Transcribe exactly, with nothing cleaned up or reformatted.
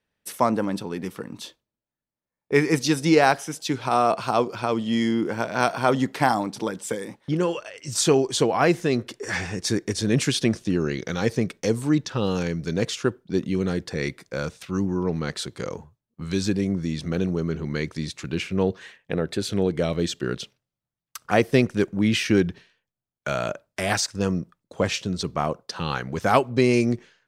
it's fundamentally different. It, it's just the access to how how how you how, how you count, let's say. You know, so so I think it's a, it's an interesting theory, and I think every time the next trip that you and I take uh, through rural Mexico, visiting these men and women who make these traditional and artisanal agave spirits, I think that we should uh, ask them questions about time without being